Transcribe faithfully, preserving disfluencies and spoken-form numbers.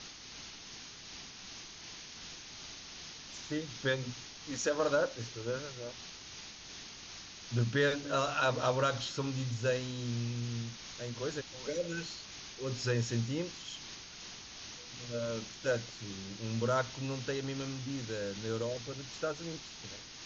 Sim, depende. Isso é verdade, tens toda a razão. Depende, há, há- há buracos que são medidos em, em coisa, em polegadas, outros em centímetros. Ah, portanto, um buraco não tem a mesma medida na Europa do que nos Estados Unidos, né?